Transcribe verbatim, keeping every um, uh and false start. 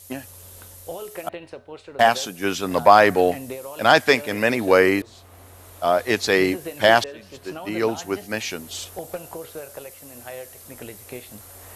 Yeah. All contents are posted passages in the Bible, and I think in many ways uh, it's a passage that deals with missions. Open courseware collection in higher technical education.